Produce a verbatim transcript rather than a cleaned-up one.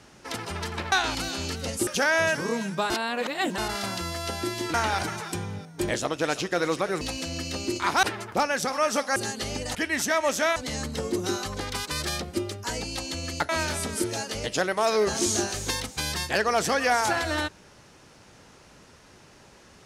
Rumba Argena. Esta noche la chica de los labios. Ajá, dale sabroso. Que iniciamos, eh. Échale Madus. Ya llegó la soya.